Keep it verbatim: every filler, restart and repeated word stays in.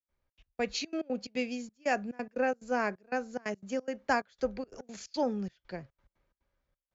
Почему у тебя везде одна гроза, гроза? Сделай так, чтобы солнышко.